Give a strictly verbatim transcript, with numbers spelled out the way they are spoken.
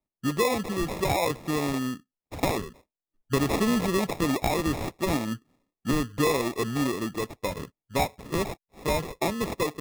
You go into the sauce fairly hard, but as soon as you reach the out of the spoon, your dough immediately gets better. That fish sauce and the spicy